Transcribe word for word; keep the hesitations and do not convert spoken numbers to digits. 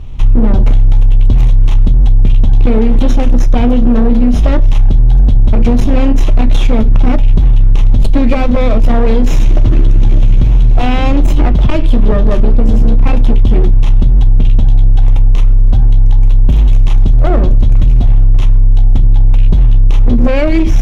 No. Okay, we just have the standard no-use stuff. Adjustments, extra cut, screwdriver as always, and a PyCube logo because it's a PyCube cube. Oh. Very